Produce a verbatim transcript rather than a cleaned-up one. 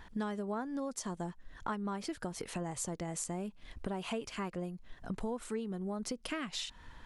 Neither one nor t'other. I might have got it for less, I dare say, but I hate haggling, and poor Freeman wanted cash.